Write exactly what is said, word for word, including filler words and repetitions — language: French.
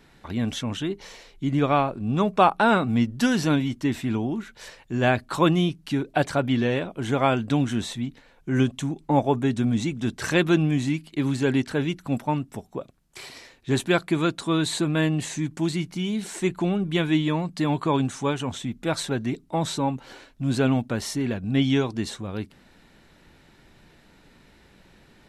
Rien de changé. Il y aura non pas un, mais deux invités fil rouge. La chronique atrabilaire, je râle donc je suis, le tout enrobé de musique, de très bonne musique, et vous allez très vite comprendre pourquoi. J'espère que votre semaine fut positive, féconde, bienveillante, et encore une fois, j'en suis persuadé, ensemble, nous allons passer la meilleure des soirées.